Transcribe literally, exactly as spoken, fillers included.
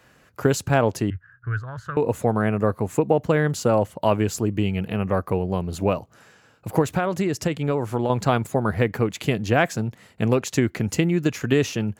Chris Paddlety, who is also a former Anadarko football player himself, obviously being an Anadarko alum as well. Of course, Paddlety is taking over for longtime former head coach Kent Jackson and looks to continue the tradition